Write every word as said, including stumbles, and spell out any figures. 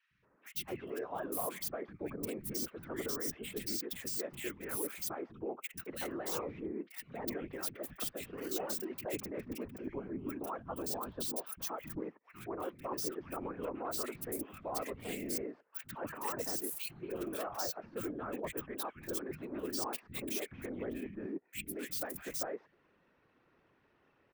Actually, I love Facebook and LinkedIn for some of the reasons that you just suggested. You know, with Facebook, it allows you, and you know, just essentially allows you to stay connected with people who you might otherwise have lost touch with. When I bump into someone who I might not have seen for five or ten years, I kind of have this feeling that I, I sort of know what they've been up to, and it's a really nice connection when you do meet face to face.